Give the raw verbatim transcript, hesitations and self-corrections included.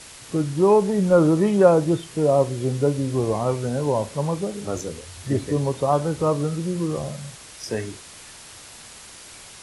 तो जो भी नज़रिया जिस पे आप ज़िंदगी गुजार रहे हैं वो आपका मज़हब है, मज़हब है जिसके मुताबिक आप ज़िंदगी गुजार रहे हैं। सही।